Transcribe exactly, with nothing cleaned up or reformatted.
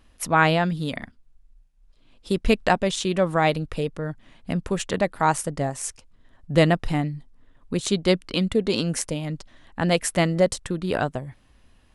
That's why I'm here." He picked up a sheet of writing paper and pushed it across the desk, then a pen, which he dipped into the inkstand and extended to the other.